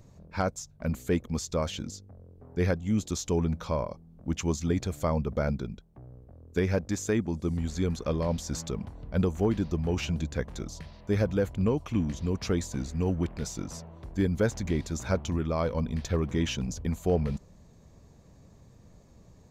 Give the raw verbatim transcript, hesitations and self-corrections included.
hats, and fake mustaches. They had used a stolen car, which was later found abandoned. They had disabled the museum's alarm system and avoided the motion detectors. They had left no clues, no traces, no witnesses. The investigators had to rely on interrogations, informants,